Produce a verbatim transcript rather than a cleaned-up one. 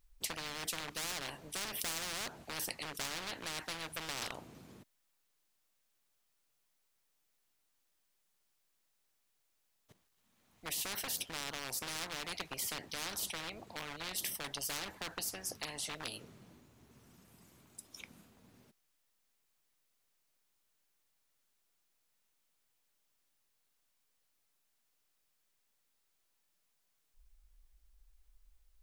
to the original data, then follow up with environment mapping of the model. Your surfaced model is now ready to be sent downstream or used for design purposes as you need.